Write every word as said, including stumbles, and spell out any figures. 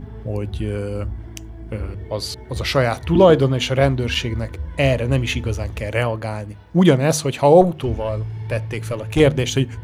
hogy az, az a saját tulajdon, és a rendőrségnek erre nem is igazán kell reagálni. Ugyanez, hogyha autóval tették fel a kérdést, hogy